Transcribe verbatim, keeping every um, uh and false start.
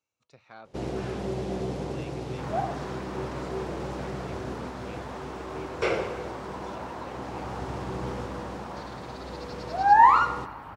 to have